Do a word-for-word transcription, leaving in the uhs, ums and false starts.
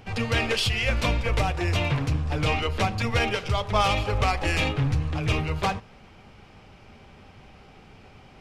When you shake up your body, I love your fatty when you drop off your baggy. I love your fatty.